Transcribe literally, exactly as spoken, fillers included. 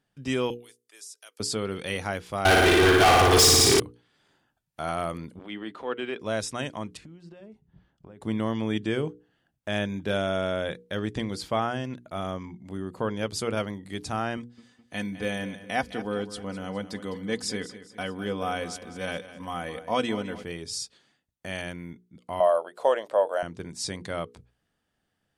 deal with this episode of A High Five that you're about to listen to. Um, we recorded it last night on Tuesday, like we normally do, and uh, everything was fine. Um, we were recording the episode, having a good time, and then afterwards, when I went to go mix it, I realized that my audio interface and our recording program didn't sync up.